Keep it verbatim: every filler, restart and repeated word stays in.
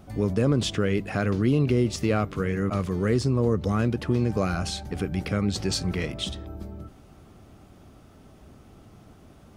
We'll demonstrate how to re-engage the operator of a raise and lower blind between the glass if it becomes disengaged.